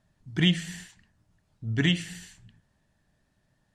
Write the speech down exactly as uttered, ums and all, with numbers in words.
brief, brief.